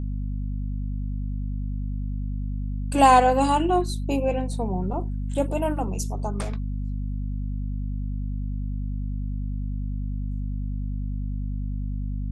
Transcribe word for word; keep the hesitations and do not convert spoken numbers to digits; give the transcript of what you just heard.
Claro, dejarlos vivir en su mundo. Yo opino lo mismo también.